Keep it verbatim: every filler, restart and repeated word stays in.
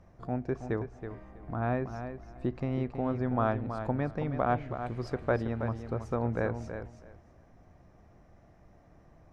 aconteceu. Mas fiquem aí com as imagens. Comenta aí embaixo o que você faria numa situação dessa.